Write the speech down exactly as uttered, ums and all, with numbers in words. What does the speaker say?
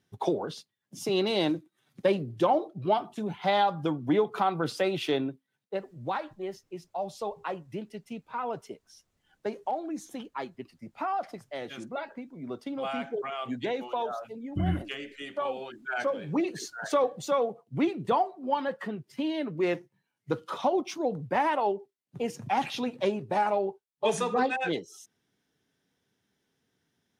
of course, C N N, they don't want to have the real conversation that whiteness is also identity politics. They only see identity politics as yes. you black people, you Latino black, people, you gay people, folks, yeah. and you women. Gay people, so, exactly. So we, exactly. so, so we don't want to contend with the cultural battle. Is actually a battle What's of whiteness.